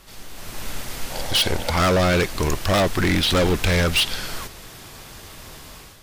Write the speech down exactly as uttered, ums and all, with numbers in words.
So highlight it, go to properties, level tabs.